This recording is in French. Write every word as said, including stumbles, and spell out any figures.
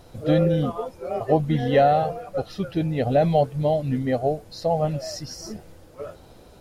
Denis Robiliard pour soutenir l'amendement numéro cent vingt-six.